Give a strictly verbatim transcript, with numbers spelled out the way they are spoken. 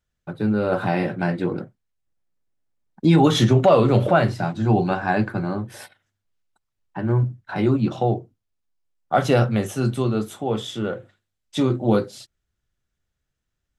啊，真的还蛮久的。因为我始终抱有一种幻想，就是我们还可能还能还有以后，而且每次做的错事，就我